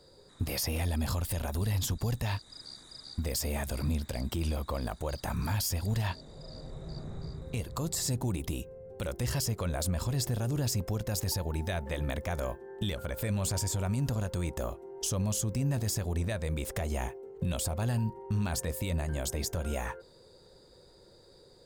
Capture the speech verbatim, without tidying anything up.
¿Desea la mejor cerradura en su puerta? ¿Desea dormir tranquilo con la puerta más segura? Aircoach Security. Protéjase con las mejores cerraduras y puertas de seguridad del mercado. Le ofrecemos asesoramiento gratuito. Somos su tienda de seguridad en Vizcaya. Nos avalan más de cien años de historia.